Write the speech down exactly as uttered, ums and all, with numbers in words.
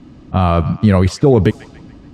Uh, you know, he's still a big